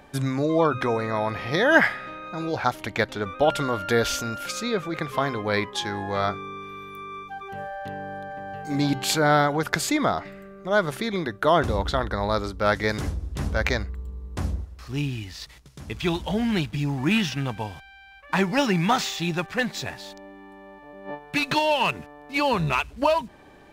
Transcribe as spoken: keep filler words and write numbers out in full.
There's more going on here, and we'll have to get to the bottom of this and see if we can find a way to uh, meet uh, with Cosima. But I have a feeling the guard dogs aren't gonna let us back in. Back in. Please, if you'll only be reasonable, I really must see the princess. Be gone! You're not welcome!